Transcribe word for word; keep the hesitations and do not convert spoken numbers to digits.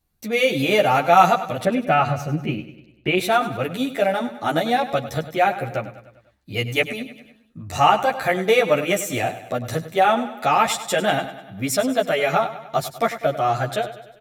त्वे ये रागाः प्रचलिताः सन्ति तेषां वर्गीकरणम् अनया पद्धत्या कृतम्, यद्यपि भातखण्डेवर्यस्य पद्धत्यां काश्चन विसङ्गतयः अस्पष्टताः च